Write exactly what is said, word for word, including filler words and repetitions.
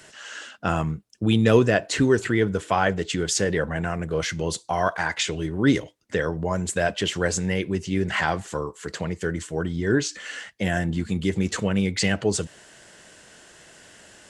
Um, we know that two or three of the five that you have said are my non-negotiables are actually real. They're ones that just resonate with you and have for, for twenty, thirty, forty years. And you can give me twenty examples of